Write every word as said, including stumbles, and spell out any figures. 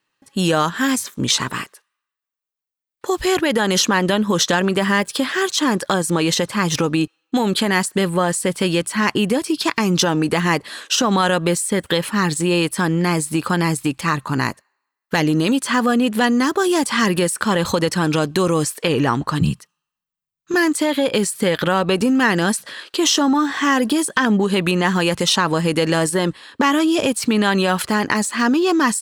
یا حذف می شود. پوپر به دانشمندان هشدار می دهد که هرچند آزمایش تجربی ممکن است به واسطه تأییداتی که انجام می دهد شما را به صدق فرضیه تان نزدیک و نزدیک تر کند. ولی نمی توانید و نباید هرگز کار خودتان را درست اعلام کنید. منطق استقرا بدین معناست که شما هرگز انبوه بی نهایت شواهد لازم برای اطمینان یافتن از همه مسائل